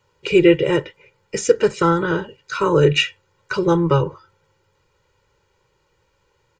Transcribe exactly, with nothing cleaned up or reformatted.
Educated at Isipathana College, Colombo.